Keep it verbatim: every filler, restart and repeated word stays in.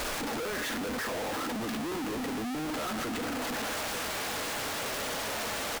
Bert the Cop was wounded in North Africa.